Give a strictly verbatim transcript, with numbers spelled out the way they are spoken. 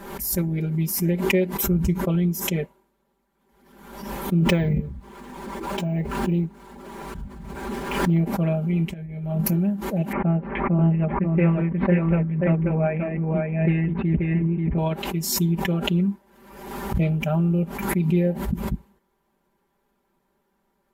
so will be selected through the following step. Interview. Direct click new column interview মাধ্যমে at first from the official website w w w dot i s g p dot a c dot in and download P D F